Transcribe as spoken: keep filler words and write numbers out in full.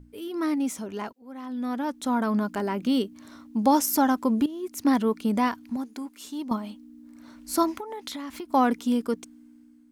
धेरै मानिसहरूलाई ओह्राल्न र चढाउनका लागि बस सडकको बिचमा रोकिँदा म दुखी भएँ। सम्पूर्ण ट्राफिक अड्किएको थियो।